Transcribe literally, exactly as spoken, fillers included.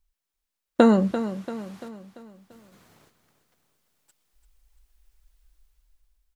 うん。うん。うん。うん。うん。